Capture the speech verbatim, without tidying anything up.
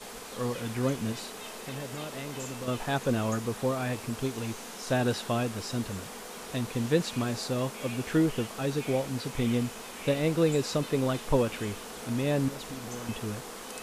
or adroitness, and had not angled above half an hour before I had completely satisfied the sentiment, and convinced myself of the truth of Isaac Walton's opinion that angling is something like poetry. A man must be born to it.